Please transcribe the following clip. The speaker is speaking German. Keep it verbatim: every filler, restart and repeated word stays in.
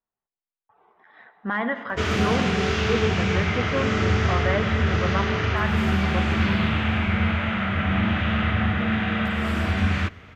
Meine Fraktion steht die Verwirklichung des Orwellschen Überwachungsstaates im Grunde.